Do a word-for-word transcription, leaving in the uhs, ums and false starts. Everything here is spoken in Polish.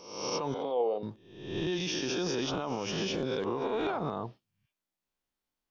Ciągnąłem. Mieliście się zejść na moście Świętego Floriana.